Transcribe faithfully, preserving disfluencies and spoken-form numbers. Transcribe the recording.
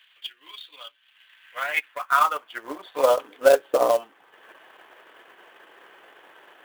Jerusalem, right? For out of Jerusalem, let's um